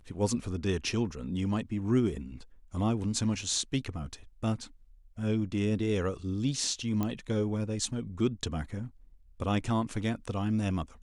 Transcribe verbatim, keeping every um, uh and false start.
If it wasn't for the dear children, you might be ruined, and I wouldn't so much as speak about it. But, oh dear, dear, at least you might go where they smoke good tobacco. But I can't forget that I'm their mother.